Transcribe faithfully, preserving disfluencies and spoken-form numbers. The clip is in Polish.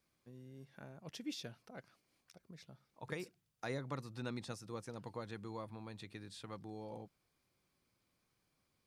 I e, oczywiście, tak. Tak myślę. Okej, okay. A jak bardzo dynamiczna sytuacja na pokładzie była w momencie, kiedy trzeba było